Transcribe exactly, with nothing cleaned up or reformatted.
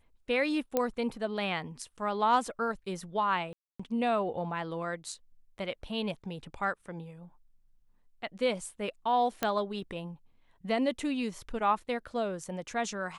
Fare ye forth into the lands, for Allah's earth is wide, and know, O my lords, that it paineth me to part from you." At this they all fell a-weeping. Then the two youths put off their clothes, and the treasurer